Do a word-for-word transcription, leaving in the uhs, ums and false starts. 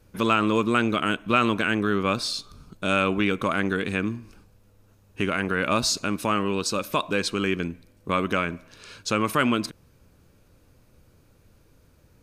The landlord, landlord, landlord got angry with us. Uh, we got angry at him. He got angry at us. And finally we were all like, fuck this, we're leaving. Right, we're going. So my friend went to